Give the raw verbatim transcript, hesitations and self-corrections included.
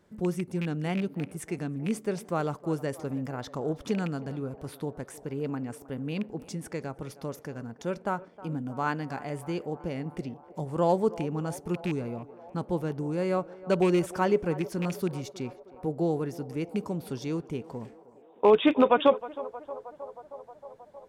pozitivnem mnenju kmetijskega ministrstva lahko zdaj slovenjgraška občina nadaljuje postopek sprejemanja sprememb občinskega prostorskega načrta, imenovanega S D O P N tri. V Rovu temu nasprotujejo. Napovedujejo, da bodo iskali pravico na sodiščih. Pogovori z odvetnikom so že v teku. Očitno pač